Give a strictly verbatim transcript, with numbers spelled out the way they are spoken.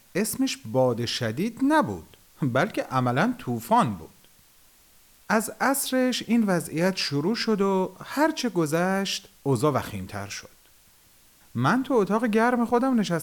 اسمش باد شدید نبود، بلکه عملاً طوفان بود. از عصرش این وضعیت شروع شد و هرچه گذشت اوضاع وخیم‌تر شد. من تو اتاق گرم خودم نشستم